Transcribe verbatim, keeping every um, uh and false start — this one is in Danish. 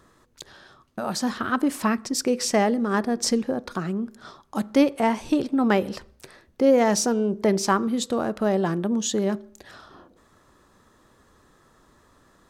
Og så har vi faktisk ikke særlig meget, der tilhører drenge. Og det er helt normalt. Det er sådan den samme historie på alle andre museer.